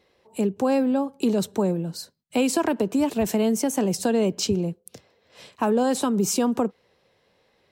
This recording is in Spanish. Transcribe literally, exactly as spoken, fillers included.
el pueblo y los pueblos, e hizo repetidas referencias a la historia de Chile. Habló de su ambición por